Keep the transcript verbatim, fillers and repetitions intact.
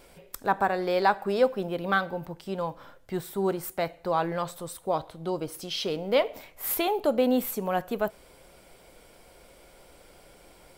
la parallela qui, io quindi rimango un pochino più su rispetto al nostro squat dove si scende, sento benissimo l'attivazione